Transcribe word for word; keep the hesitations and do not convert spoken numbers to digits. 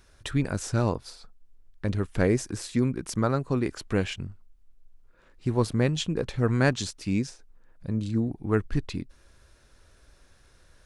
between ourselves, and her face assumed its melancholy expression. He was mentioned at Her Majesty's, and you were pitied.